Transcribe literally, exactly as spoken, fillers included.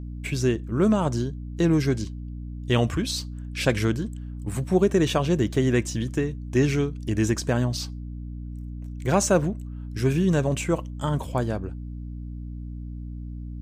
diffusés le mardi et le jeudi. Et en plus, chaque jeudi, vous pourrez télécharger des cahiers d'activités, des jeux et des expériences. Grâce à vous, je vis une aventure incroyable.